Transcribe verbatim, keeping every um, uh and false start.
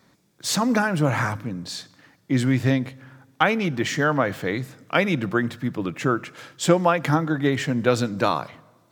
Sometimes what happens is we think, I need to share my faith, I need to bring to people to church so my congregation doesn't die.